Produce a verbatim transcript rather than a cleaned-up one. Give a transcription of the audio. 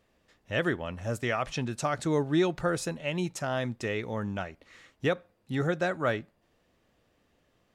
Everyone has the option to talk to a real person anytime, day or night. Yep, you heard that right.